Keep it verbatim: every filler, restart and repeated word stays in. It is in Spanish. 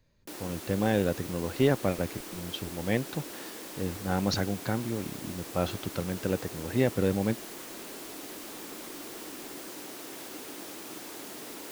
con el tema de la tecnología para que en su momento eh, nada más haga un cambio y, y me paso totalmente a la tecnología, pero de momento